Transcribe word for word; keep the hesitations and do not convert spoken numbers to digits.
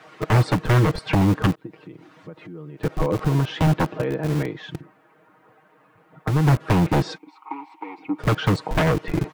You also turn off streaming completely, but you will need a powerful machine to play the animation. Another thing is screen space reflections quality.